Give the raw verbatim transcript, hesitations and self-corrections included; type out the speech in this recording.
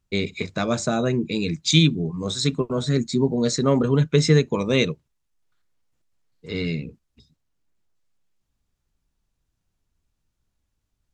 eh, está basada en, en el chivo. No sé si conoces el chivo con ese nombre, es una especie de cordero. Eh,